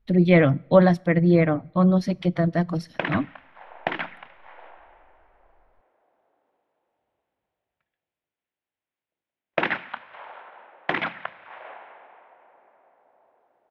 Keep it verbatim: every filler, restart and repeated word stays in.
destruyeron o las perdieron o no sé qué tanta cosa, ¿no?